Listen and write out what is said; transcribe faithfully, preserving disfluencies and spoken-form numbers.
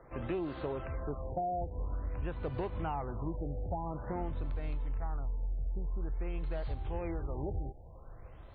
to do. So it's, it's past just the book knowledge. We can fine tune some things and kind of teach you the things that employers are looking for.